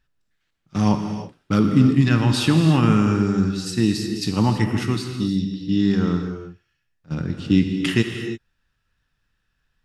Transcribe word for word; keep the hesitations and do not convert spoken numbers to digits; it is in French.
Alors, bah, une, une invention, euh, c'est c'est vraiment quelque chose qui, qui est, euh, euh, qui est créé